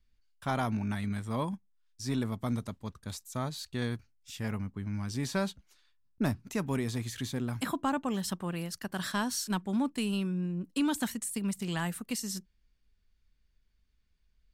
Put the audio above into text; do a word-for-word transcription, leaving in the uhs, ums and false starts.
Χαρά μου να είμαι εδώ. Ζήλευα πάντα τα podcast σας και χαίρομαι που είμαι μαζί σας. Ναι, τι απορίες έχεις, Χρυσέλα? Έχω πάρα πολλές απορίες. Καταρχάς, να πούμε ότι είμαστε αυτή τη στιγμή στη Λάιφο και συζητάμε